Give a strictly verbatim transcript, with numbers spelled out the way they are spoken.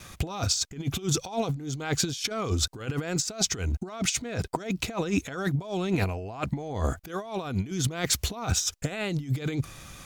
Plus, it includes all of Newsmax's shows, Greta Van Susteren, Rob Schmidt, Greg Kelly, Eric Bowling, and a lot more. They're all on Newsmax Plus, and you get in-